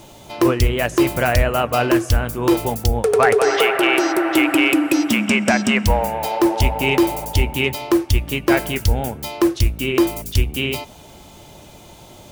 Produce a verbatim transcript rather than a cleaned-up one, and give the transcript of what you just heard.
Olhei assim pra ela balançando o bumbum. Vai, tique, tique, tique, tá que bom. Tique, tique, tique, tá que bom. Tique, tique.